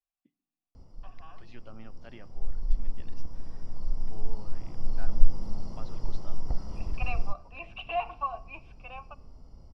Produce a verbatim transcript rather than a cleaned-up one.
Pues yo también optaría por, si me entiendes, por eh, dar un, un paso al costado. Discrepo, discrepo, discrepo.